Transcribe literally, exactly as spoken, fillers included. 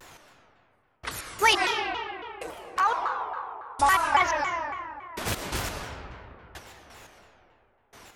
Wait. Out.